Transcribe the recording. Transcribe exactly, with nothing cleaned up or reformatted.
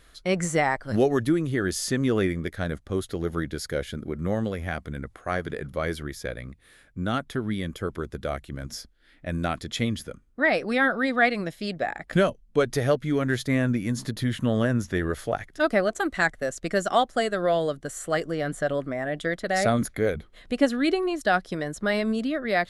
Exactly. What we're doing here is simulating the kind of post-delivery discussion that would normally happen in a private advisory setting, not to reinterpret the documents and not to change them. Right. We aren't rewriting the feedback. No, but to help you understand the institutional lens they reflect. Okay, let's unpack this, because I'll play the role of the slightly unsettled manager today. Sounds good. Because reading these documents, my immediate reaction